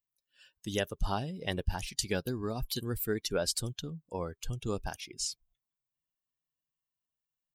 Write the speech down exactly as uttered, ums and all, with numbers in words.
The Yavapai and Apache together were often referred to as Tonto or Tonto Apaches.